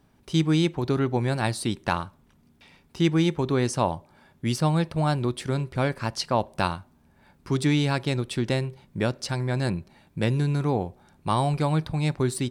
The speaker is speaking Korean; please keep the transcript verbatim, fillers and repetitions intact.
티비 보도를 보면 알 수 있다. 티비 보도에서 위성을 통한 노출은 별 가치가 없다. 부주의하게 노출된 몇 장면은 맨눈으로 망원경을 통해 볼 수 있다.